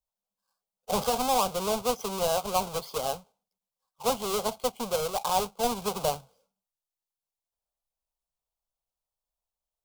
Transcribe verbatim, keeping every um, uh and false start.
Contrairement à de nombreux seigneurs languedociens, Roger reste fidèle à Alphonse Jourdain.